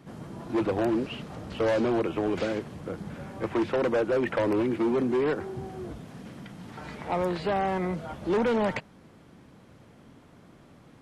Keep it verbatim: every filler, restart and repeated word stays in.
with the horns, so I know what it's all about. But if we thought about those kind of things, we wouldn't be here. I was um, loading a